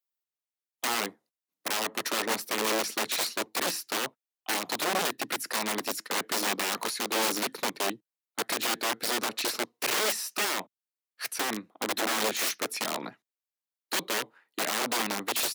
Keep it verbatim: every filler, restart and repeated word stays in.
Ahoj, práve počúvaš Nastavené mysle číslo tristo a toto nie je typická analytická epizóda, ako si od vás zvyknutý. A keďže je to epizóda číslo tristo, chcem, aby to bolo niečo špeciálne. Toto je album na vyčistenie